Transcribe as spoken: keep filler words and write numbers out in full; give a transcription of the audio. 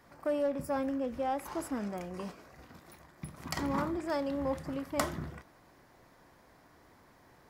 कोई ये डिज़ाइनिंग है क्या पसंद आएंगे। तमाम डिज़ाइनिंग मुख्तलिफ है।